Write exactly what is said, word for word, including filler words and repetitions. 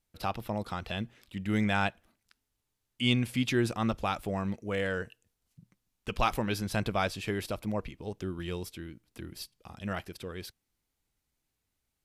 top of funnel content. You're doing that in features on the platform where the platform is incentivized to show your stuff to more people through Reels, through through uh, interactive stories.